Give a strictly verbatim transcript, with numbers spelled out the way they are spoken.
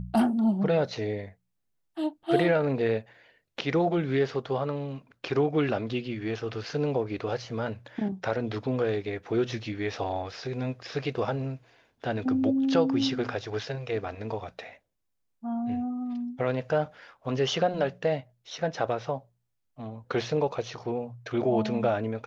그래야지. 글이라는 게 기록을 위해서도 하는, 기록을 남기기 위해서도 쓰는 거기도 하지만 응. 다른 누군가에게 보여주기 위해서 쓰는, 쓰기도 한다는 그 목적 의식을 음, 가지고 쓰는 게 맞는 것 같아. 음. 아, 그러니까 언제 시간 날 때 시간 잡아서 어, 글 쓴 거 가지고 들고 어, 오든가 아니면